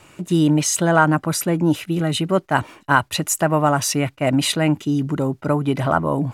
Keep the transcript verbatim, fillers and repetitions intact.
Dí myslela na poslední chvíle života a představovala si, jaké myšlenky jí budou proudit hlavou.